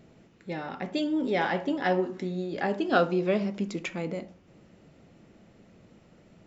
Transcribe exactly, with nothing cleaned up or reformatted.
ya I think ya I think I would be I think I would be very happy to try that